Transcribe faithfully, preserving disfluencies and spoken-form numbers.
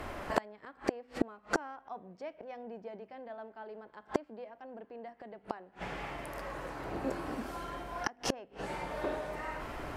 Katanya aktif, maka objek yang dijadikan dalam kalimat aktif dia akan berpindah ke depan. A cake.